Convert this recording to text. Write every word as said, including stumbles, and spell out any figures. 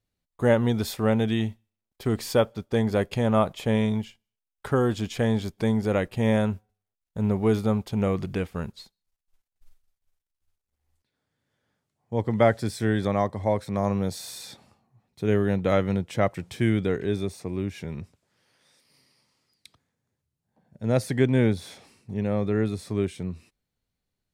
Grant me the serenity to accept the things I cannot change, courage to change the things that I can, and the wisdom to know the difference. Welcome back to the series on Alcoholics Anonymous. Today we're going to dive into chapter two, There is a Solution. And that's the good news. You know, there is a solution.